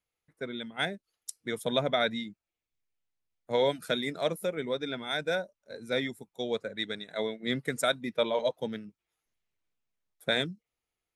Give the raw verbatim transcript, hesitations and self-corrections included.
اللي معاه بيوصل لها بعديه. هو مخلين ارثر الواد اللي معاه ده زيه في القوه تقريبا يعني، او يمكن ساعات بيطلعوا اقوى منه، فاهم؟